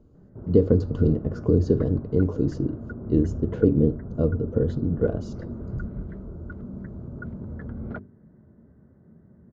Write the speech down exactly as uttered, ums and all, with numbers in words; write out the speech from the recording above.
The difference between exclusive and inclusive is the treatment of the person addressed.